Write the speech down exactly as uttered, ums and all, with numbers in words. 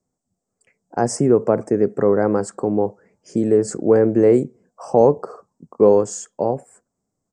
Ha sido parte de programas como "Giles Wembley", "Who Goes Off?